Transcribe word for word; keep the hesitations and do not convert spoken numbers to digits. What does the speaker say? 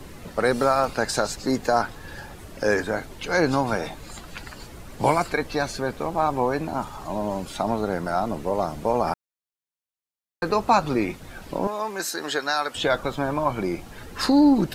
prebrá, tak sa spýta, že čo je nové? Bola tretia svetová vojna? No, samozrejme, áno, bola, bola. Dopadli. No, myslím, že najlepšie, ako sme mohli. Fú,